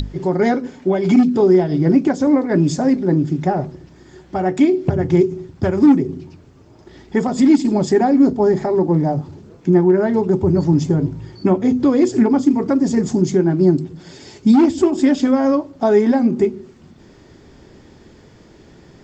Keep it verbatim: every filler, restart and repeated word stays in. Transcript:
de correr o al grito de alguien. Hay que hacerlo organizada y planificada. ¿Para qué? Para que perdure. Es facilísimo hacer algo y después dejarlo colgado. Inaugurar algo que después no funcione. No, esto es, lo más importante es el funcionamiento. Y eso se ha llevado adelante